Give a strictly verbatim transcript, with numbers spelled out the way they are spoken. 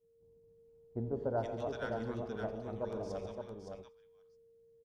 ഹിന്ദുത്വ രാഷ്ട്രീയ